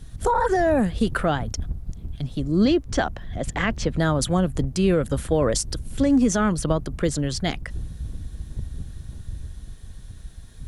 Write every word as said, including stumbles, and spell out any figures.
"Father!" he cried, and he leaped up, as active now as one of the deer of the forest, to fling his arms about the prisoner's neck.